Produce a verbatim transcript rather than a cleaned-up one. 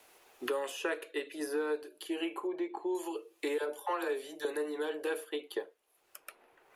Dans chaque épisode, Kirikou découvre et apprend la vie d'un animal d'Afrique.